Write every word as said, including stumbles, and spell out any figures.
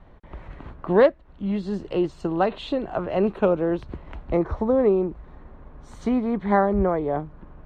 GRIP uses a selection of encoders, including C D Paranoia.